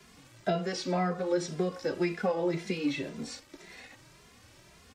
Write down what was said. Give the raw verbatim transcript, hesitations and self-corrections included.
of this marvelous book that we call Ephesians.